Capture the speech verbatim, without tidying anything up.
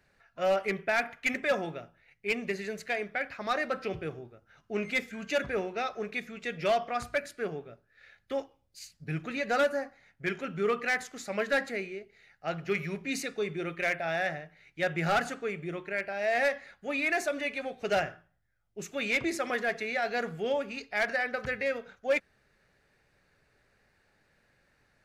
Impact uh, किन पे होगा? इन डिसीजंस का इंपैक्ट हमारे बच्चों पे होगा, उनके फ्यूचर पे होगा, उनके फ्यूचर जॉब प्रॉस्पेक्ट्स पे होगा। तो बिल्कुल ये गलत है, बिल्कुल ब्यूरोक्रेट्स को समझना चाहिए। अब जो यूपी से कोई ब्यूरोक्रेट आया है या बिहार से कोई ब्यूरोक्रेट आया है, वो ये ना समझे कि वो खुदा है, उसको ये भी समझना चाहिए अगर वो ही at the end of the day वो एक